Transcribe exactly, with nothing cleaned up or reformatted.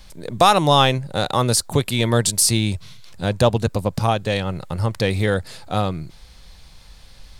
bottom line uh, on this quickie emergency uh, double dip of a pod day on, on hump day here, um,